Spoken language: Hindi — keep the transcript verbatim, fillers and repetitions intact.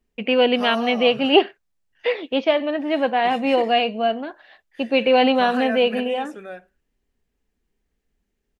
पीटी वाली मैम ने देख हाँ लिया। ये शायद मैंने तुझे बताया भी होगा एक बार ना, कि पीटी वाली मैम हाँ ने यार देख मैंने ये लिया। सुना है।